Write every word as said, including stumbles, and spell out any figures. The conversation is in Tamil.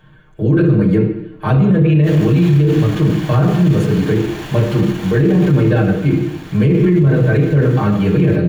ஊடக மையம், அதிநவீன ஒலியியல் மற்றும் பார்க்கிங் வசதிகள் மற்றும் விளையாட்டு மைதானத்தில் மேப்பிள் மர தரைத்தளம் ஆகியவை அடங்கும்.